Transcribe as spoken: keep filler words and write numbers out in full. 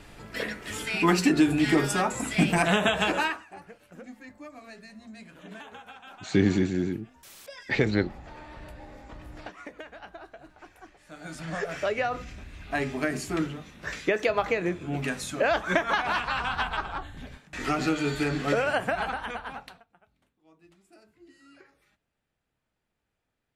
Ouais, je t'ai devenu comme ça. Tu nous fais quoi, maman Denis maigre? Si, si, si, si. Regarde. Avec Bryce seul, genre. Regarde ce qu'il a marqué. Mon gars, sûr. Raja, je t'aime. Rendez-nous sa fille.